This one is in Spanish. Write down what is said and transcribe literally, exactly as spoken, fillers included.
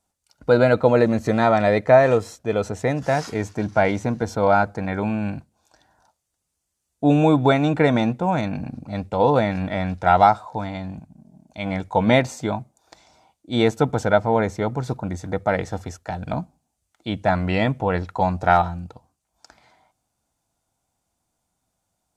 Pues bueno, como les mencionaba, en la década de los, de los sesenta, este, el país empezó a tener un, un muy buen incremento en, en todo, en, en trabajo, en, en el comercio, y esto pues era favorecido por su condición de paraíso fiscal, ¿no? Y también por el contrabando.